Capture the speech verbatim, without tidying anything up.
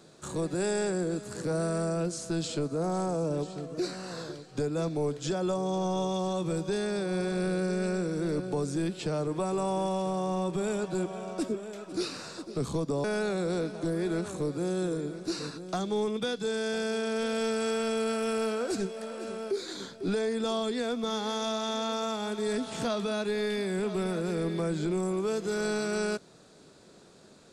خودت خسته شدم دلمو جلا بده بازی کربلا بده به خدا غیر خودت امون بده لیلای من یک خبری به مجنون بده